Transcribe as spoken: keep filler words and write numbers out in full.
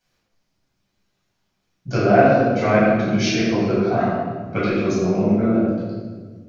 The lad had dried into the shape of the pine, but it was no longer left.